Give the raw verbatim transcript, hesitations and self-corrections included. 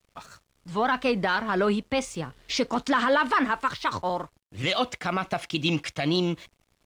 דבורה קידר הלא היא פסיה, שקוטלה הלבן הפך שחור. ועוד כמה תפקידים קטנים